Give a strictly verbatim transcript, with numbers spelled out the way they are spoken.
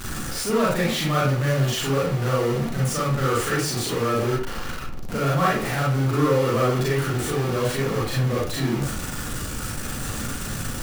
Still, I think she might have managed to let him know in some periphrasis or other that I might have the girl if I would take her to Philadelphia or Timbuktu.